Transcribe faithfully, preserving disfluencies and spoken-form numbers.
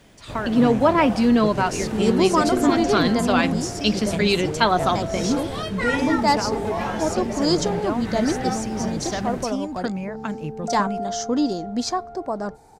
You know, what I do know about your family, which isn't a ton, so I'm anxious for you to tell us all the things. Season seventeen premiere on April twenty-third.